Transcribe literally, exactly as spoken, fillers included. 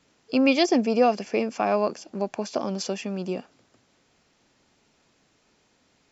images and video of the famed fireworks were posted on the social media